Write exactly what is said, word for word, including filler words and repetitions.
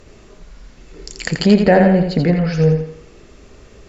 какие данные тебе нужны